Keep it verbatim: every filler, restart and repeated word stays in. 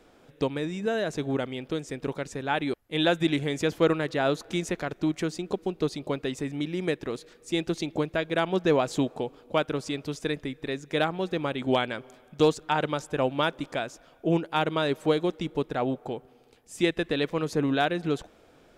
medida de aseguramiento en centro carcelario. En las diligencias fueron hallados quince cartuchos cinco punto cincuenta y seis milímetros, ciento cincuenta gramos de bazuco, cuatrocientos treinta y tres gramos de marihuana, dos armas traumáticas, un arma de fuego tipo trabuco, siete teléfonos celulares, los